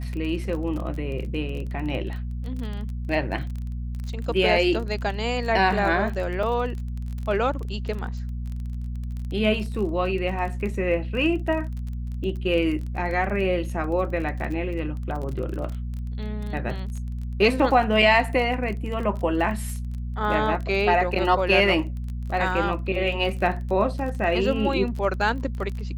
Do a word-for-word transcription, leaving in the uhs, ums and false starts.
le hice uno de, de canela, uh-huh. ¿verdad? Cinco de pedacitos ahí, de canela, ajá. clavos de olor, olor y qué más. Y ahí subo y dejas que se derrita y que agarre el sabor de la canela y de los clavos de olor, uh-huh. ¿verdad? Esto uh-huh. cuando ya esté derretido lo colás, ¿verdad? Ah, okay, para que no colarlo. queden, para ah, que no okay. queden estas cosas ahí. Eso es muy importante porque si